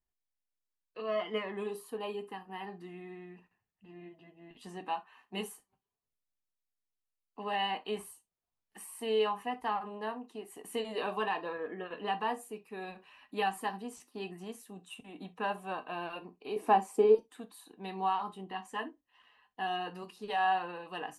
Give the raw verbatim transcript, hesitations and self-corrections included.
Ouais, le le soleil éternel du du du du je sais pas, mais c ouais et c c'est en fait un homme qui est c'est c'est, heu, voilà le le la base, c'est qu'il y a un service qui existe où tu ils peuvent, hem, effacer toute mémoire d'une personne, heu, donc il y a, heu, voilà